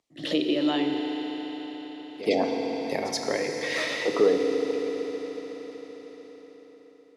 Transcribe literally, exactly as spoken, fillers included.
completely alone. Yeah, yeah, that's great. Agree.